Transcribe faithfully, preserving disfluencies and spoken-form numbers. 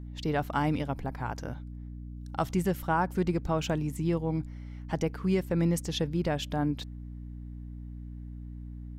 steht auf einem ihrer Plakate. Auf diese fragwürdige Pauschalisierung hat der queer-feministische Widerstand